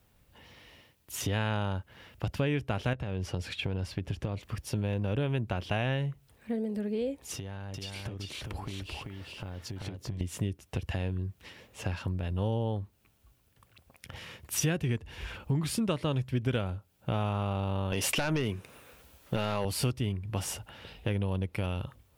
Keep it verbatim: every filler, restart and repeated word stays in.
За Батбаяр далай тавин сонсогч манаас бидэртэй холбогдсон байна. Орой минь далай. Орой минь дургий. За өөрөлдөх бүхий зүйлүүд эзний дотор тайван сайхан байна уу. За тэгээд өнгөрсөн долоо хоногт бид нэр аа исламын улсуудын бас яг нөгөө нэг